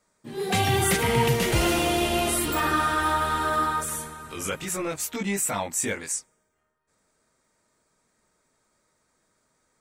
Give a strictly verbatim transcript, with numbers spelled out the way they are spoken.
Записано в студии Sound Service.